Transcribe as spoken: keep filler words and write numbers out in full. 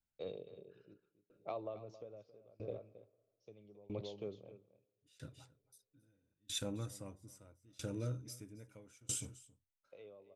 Ee, Allah nasip ederse ben de, ben de senin gibi olmak istiyorum. Yani. İnşallah. İnşallah sağlıklı saatli. İnşallah istediğine kavuşursun. Eyvallah.